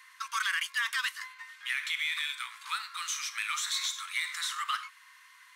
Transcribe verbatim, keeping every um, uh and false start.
Por la rarita cabeza. Y aquí viene el Don Juan con sus melosas historietas románticas.